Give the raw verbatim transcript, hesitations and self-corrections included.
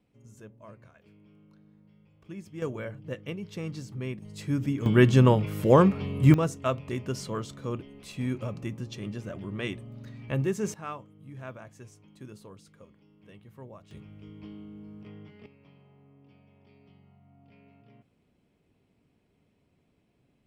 zip archive. Please be aware that any changes made to the original form, you must update the source code to update the changes that were made. And this is how you have access to the source code. Thank you for watching.